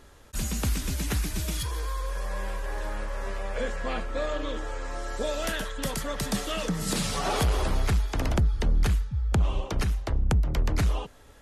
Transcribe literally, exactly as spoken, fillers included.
Espartanos, qual é a sua profissão?